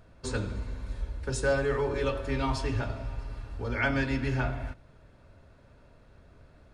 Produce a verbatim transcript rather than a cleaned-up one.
وسلم، فسارعوا إلى اقتناصها والعمل بها.